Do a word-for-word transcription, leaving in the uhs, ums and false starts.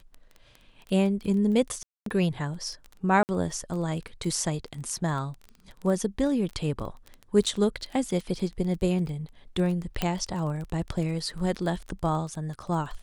And in the midst of the greenhouse, marvelous alike to sight and smell, was a billiard table, which looked as if it had been abandoned during the past hour by players who had left the balls on the cloth.